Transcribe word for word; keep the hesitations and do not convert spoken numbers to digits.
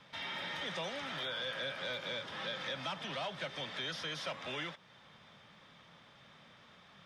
Então, é, é, é, é, é natural que aconteça esse apoio.